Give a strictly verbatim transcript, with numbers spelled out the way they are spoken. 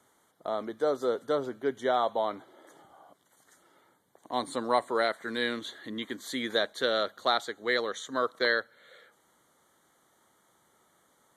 Um, it does a does a good job on on some rougher afternoons, and you can see that uh, classic Whaler smirk there.